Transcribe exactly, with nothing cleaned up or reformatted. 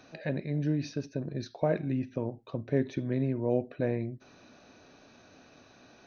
and injury system is quite lethal compared to many role-playing